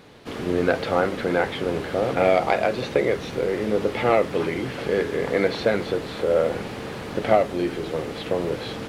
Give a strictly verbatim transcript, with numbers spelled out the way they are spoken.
In that time between action and calm, uh, I, I just think it's uh, you know the power of belief. It, in a sense, it's uh, the power of belief is one of the strongest